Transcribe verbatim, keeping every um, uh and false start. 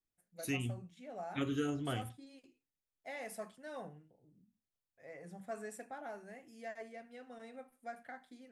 Vai passar o Sim. dia É o lá, do Dia das só Mães. que. É, só que não. É, eles vão fazer separado, né? E aí a minha mãe vai, vai ficar aqui,